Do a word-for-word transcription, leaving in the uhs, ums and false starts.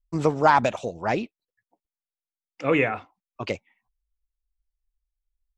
the rabbit hole, right? Oh, yeah. Okay.